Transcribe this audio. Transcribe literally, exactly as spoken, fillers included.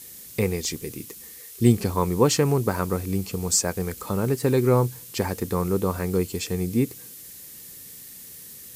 انرژی بدید. لینک هامی باشمون به همراه لینک مستقیم کانال تلگرام جهت دانلود آهنگایی که شنیدید